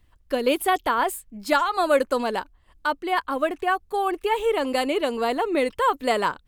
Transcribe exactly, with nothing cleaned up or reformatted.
कलेचा तास जाम आवडतो मला. आपल्या आवडत्या कोणत्याही रंगाने रंगवायला मिळतं आपल्याला.